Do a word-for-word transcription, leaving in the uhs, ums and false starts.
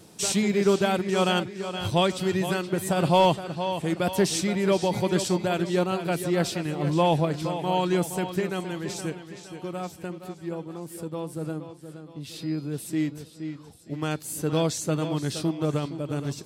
شیری رو در میارن، خاک میریزن به سرها، هیبت شیری رو با خودشون در میارن. قضیهش اینه. الله اکبر. مالی و سبتین هم نوشته. رفتم تو بیابان صدا زدم، این شیر رسید، اومد صداش زدم و نشون دادم بدنش